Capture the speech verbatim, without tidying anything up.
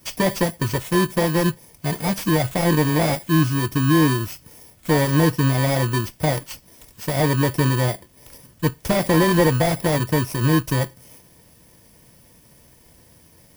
SketchUp is a free program, and actually I find it a lot easier to use for making a lot of these parts. So I would look into that. We'll talk a little bit of background in case you're new to it.